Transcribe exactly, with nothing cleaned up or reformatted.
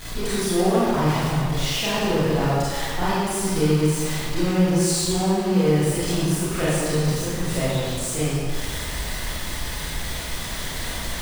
It was all I had a shadow of a doubt by Mister Davis during the stormy years that he was the president of the Confederate States.